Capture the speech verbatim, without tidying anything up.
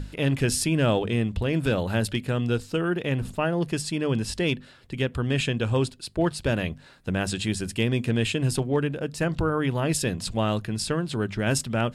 And Casino in Plainville has become the third and final casino in the state to get permission to host sports betting. The Massachusetts Gaming Commission has awarded a temporary license while concerns are addressed about